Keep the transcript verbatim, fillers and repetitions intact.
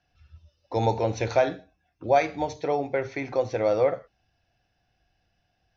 Como concejal, White mostró un perfil conservador.